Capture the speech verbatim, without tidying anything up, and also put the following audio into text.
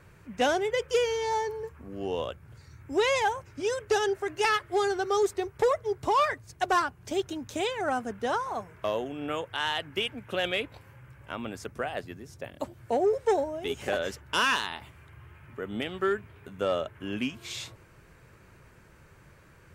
Done it again. What? Well, you done forgot one of the most important parts about taking care of a dog. Oh, no, I didn't, Clemmy. I'm gonna surprise you this time. Oh, oh boy. Because I remembered the leash.